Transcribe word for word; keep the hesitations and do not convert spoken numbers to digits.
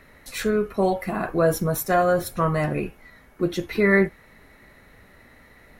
The true polecat was Mustela stromeri, which appeared